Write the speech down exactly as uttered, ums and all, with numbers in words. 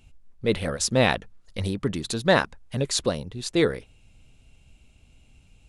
made Harris mad, and he produced his map and explained his theory.